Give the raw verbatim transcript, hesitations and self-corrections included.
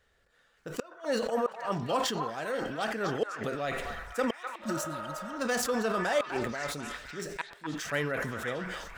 The third one is almost unwatchable. I don't like it at all, but like, it's a masterpiece now. It's one of the best films ever made in comparison to this absolute train wreck of a film.